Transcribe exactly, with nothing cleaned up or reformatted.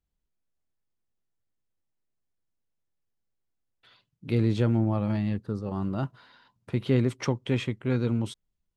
Geleceğim umarım en yakın zamanda. Peki Elif, çok teşekkür ederim.